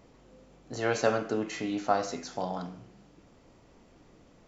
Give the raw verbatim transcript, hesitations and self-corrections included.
Zero seven two three five six four one